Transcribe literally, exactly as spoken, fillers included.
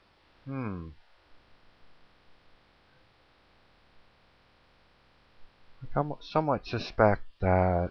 Hmm. I somewhat suspect that